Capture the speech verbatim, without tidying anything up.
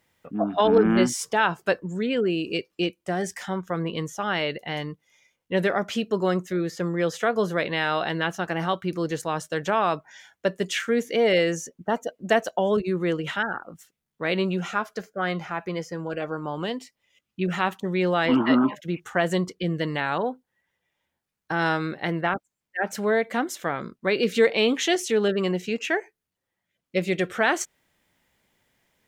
mm-hmm. all of this stuff. But really, it it does come from the inside. And, you know, there are people going through some real struggles right now, and that's not going to help people who just lost their job. But the truth is, that's that's all you really have, right? And you have to find happiness in whatever moment. You have to realize mm-hmm. that you have to be present in the now. Um, and that's that's where it comes from, right? If you're anxious, you're living in the future. If you're depressed,